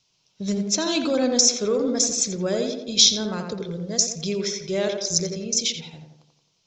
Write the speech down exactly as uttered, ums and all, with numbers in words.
D netta i yuran asefru Mass Aselway i yecna Meɛtub Lwennas deg yiwet tgar s tezlatin-is icebḥen.